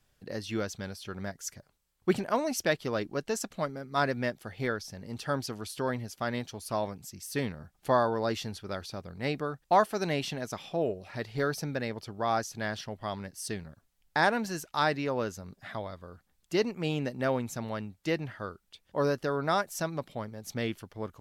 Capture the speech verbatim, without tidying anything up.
as U S Minister to Mexico. We can only speculate what this appointment might have meant for Harrison in terms of restoring his financial solvency sooner, for our relations with our southern neighbor, or for the nation as a whole had Harrison been able to rise to national prominence sooner. Adams's idealism, however, didn't mean that knowing someone didn't hurt, or that there were not some appointments made for political